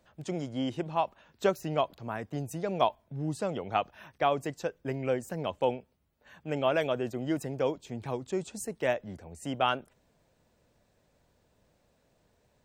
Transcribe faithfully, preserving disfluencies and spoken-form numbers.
中意以 hip hop、爵士樂同埋電子音樂互相融合，交織出另類新樂風。另外咧，我哋仲邀請到全球最出色嘅兒童詩班。